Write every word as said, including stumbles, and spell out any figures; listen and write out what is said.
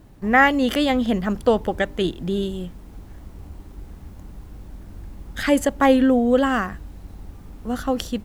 หน้านี้ก็ยังเห็นทำตัวปกติดีใครจะไปรู้ล่ะว่าเขาคิด